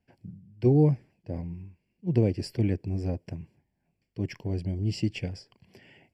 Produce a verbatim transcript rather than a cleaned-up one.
до, там, ну давайте сто лет назад, там, точку возьмем, не сейчас.